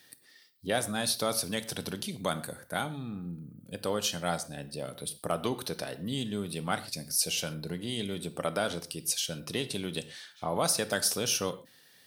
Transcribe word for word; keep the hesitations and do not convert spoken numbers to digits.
Я знаю ситуацию в некоторых других банках, там это очень разные отделы. То есть продукт – это одни люди, маркетинг – это совершенно другие люди, продажи – это какие-то совершенно третьи люди. А у вас, я так слышу,